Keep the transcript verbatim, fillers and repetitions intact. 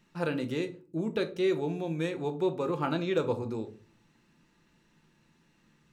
ಉದಾಹರಣೆಗೆ, ಊಟಕ್ಕೆ ಒಮ್ಮೊಮ್ಮೆ ಒಬ್ಬೊಬ್ಬರು ಹಣ ನೀಡಬಹುದು.